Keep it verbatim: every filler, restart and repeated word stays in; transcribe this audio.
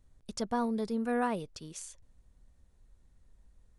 It abounded in varieties.